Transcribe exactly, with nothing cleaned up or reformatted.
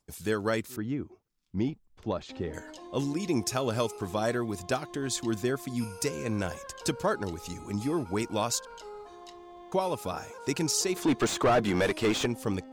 if they're right for you. Meet PlushCare, a leading telehealth provider with doctors who are there for you day and night to partner with you in your weight loss. Qualify, they can safely prescribe you medication from the